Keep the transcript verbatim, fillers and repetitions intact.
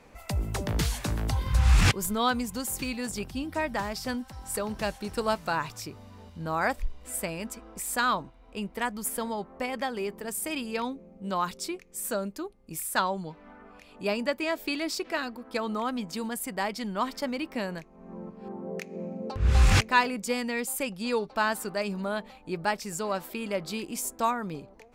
Os nomes dos filhos de Kim Kardashian são um capítulo à parte. North, Saint e Psalm, em tradução ao pé da letra, seriam Norte, Santo e Salmo. E ainda tem a filha Chicago, que é o nome de uma cidade norte-americana. Kylie Jenner seguiu o passo da irmã e batizou a filha de Stormi.